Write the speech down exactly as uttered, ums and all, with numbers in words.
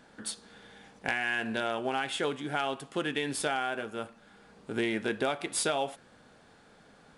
And uh, when I showed you how to put it inside of the the, the duck itself,